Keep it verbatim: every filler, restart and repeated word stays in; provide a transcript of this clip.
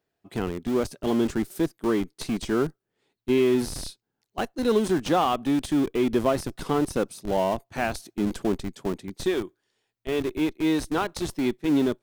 County, Due West Elementary fifth grade teacher, is likely to lose her job due to a divisive concepts law passed in twenty twenty-two. And it is not just the opinion of